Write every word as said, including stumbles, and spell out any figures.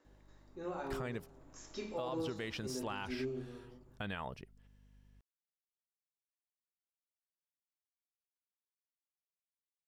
you know, I kind of skip all observation slash analogy.